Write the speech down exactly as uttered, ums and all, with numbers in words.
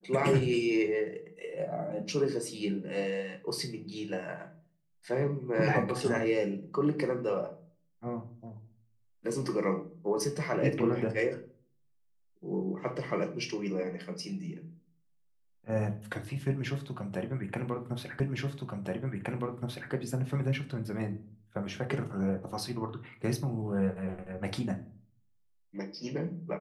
اطلعي، آه، انشري غسيل، آه، قصي النجيلة، فاهم، آه، كل حاجة نضفي اه. العيال، كل الكلام ده بقى اه اه. لازم تجربه. هو ست ايه حلقات كل كل ده؟ حكاية، وحتى الحلقات مش طويلة يعني خمسين دقيقة. آه كان في فيلم شفته كان تقريبا بيتكلم برضه في نفس الحكايه، فيلم شفته كان تقريبا بيتكلم برضه في نفس الحكايه، بس انا الفيلم ده شفته من زمان فمش فاكر آه، تفاصيله برضه. كان اسمه آه ماكينه. ماكينة؟ لا